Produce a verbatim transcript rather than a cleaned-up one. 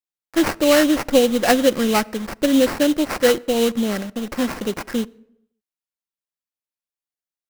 His story was told with evident reluctance, but in a simple, straightforward manner that attested its truth.